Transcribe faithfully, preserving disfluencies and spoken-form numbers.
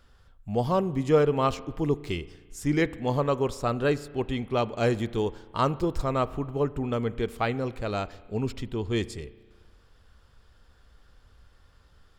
মহান বিজয়ের মাস উপলক্ষে সিলেট মহানগর সানরাইজ স্পোর্টিং ক্লাব আয়োজিত আন্তঃথানা ফুটবল টুর্নামেন্টের ফাইনাল খেলা অনুষ্ঠিত হয়েছে।